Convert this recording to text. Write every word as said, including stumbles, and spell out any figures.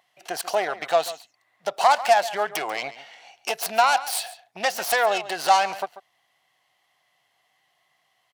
this clear, because the podcast you're doing, it's not necessarily designed for